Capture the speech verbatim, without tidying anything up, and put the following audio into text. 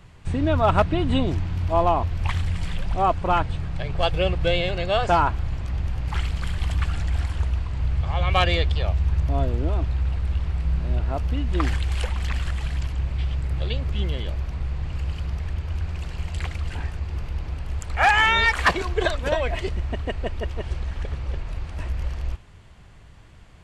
Sim mesmo, rapidinho. Olha lá, ó. Ó a prática. Tá enquadrando bem aí o negócio? Tá. Olha a maré aqui, ó. Olha, viu? É rapidinho. Tá limpinho aí, ó. Ah, caiu um grandão aqui.